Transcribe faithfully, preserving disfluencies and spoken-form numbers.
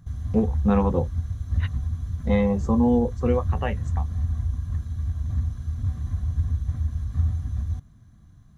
お、なるほど。えー、その、それは硬いですか？